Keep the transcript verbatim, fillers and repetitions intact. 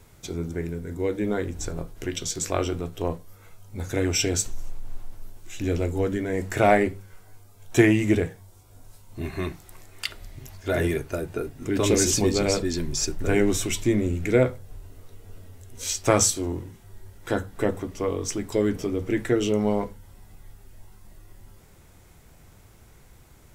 za dve hiljade godina i cela priča se slaže da to na kraju šest hiljada godina je kraj te igre. Kraj igre, to mi se sviđa, sviđa mi se. Da je u suštini igra, šta su, kako to slikovito da prikažemo,